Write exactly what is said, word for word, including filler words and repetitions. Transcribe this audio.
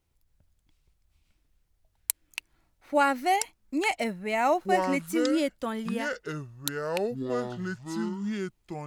Ƒoave nye eʋeawo ƒe ɣleti wuietɔ̃lia.